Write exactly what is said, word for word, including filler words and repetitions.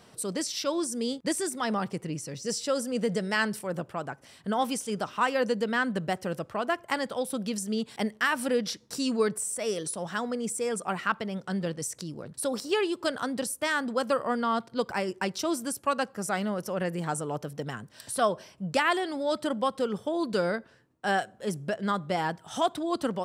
So this shows me, this is my market research. This shows me the demand for the product. And obviously the higher the demand, the better the product. And it also gives me an average keyword sale. So how many sales are happening under this keyword. So here you can understand whether or not, look, I, I chose this product because I know it already has a lot of demand. So gallon water bottle holder uh, is b- not bad. Hot water bottle.